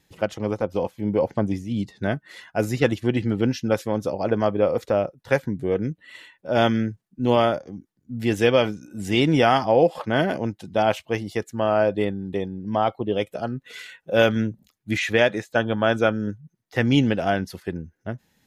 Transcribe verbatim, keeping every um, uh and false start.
ich gerade schon gesagt habe, so oft wie oft man sich sieht. Ne? Also sicherlich würde ich mir wünschen, dass wir uns auch alle mal wieder öfter treffen würden. Ähm, nur wir selber sehen ja auch, ne, und da spreche ich jetzt mal den den Marco direkt an, ähm, wie schwer es ist, dann gemeinsam einen Termin mit allen zu finden. Ne?